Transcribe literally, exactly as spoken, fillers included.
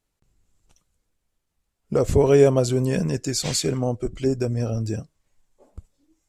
La forêt amazonienne est essentiellement peuplée d'Amérindiens.